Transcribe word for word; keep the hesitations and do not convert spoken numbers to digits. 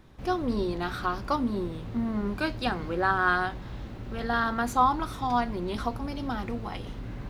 ก็มีนะคะก็มีอืมก็อย่างเวลาเวลามาซ้อมละครอย่างนี้เขาก็ไม่ได้มาด้วย